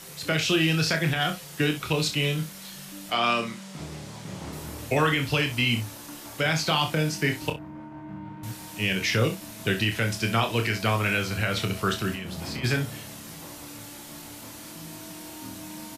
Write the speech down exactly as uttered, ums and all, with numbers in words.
especially in the second half. Good, close game. Um, Oregon played the best offense they've played, and it showed. Their defense did not look as dominant as it has for the first three games of the season.